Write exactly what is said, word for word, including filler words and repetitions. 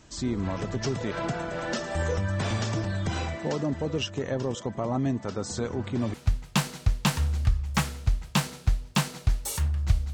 Si možete čuti. Povodom podrške Evropskog parlamenta da se ukinu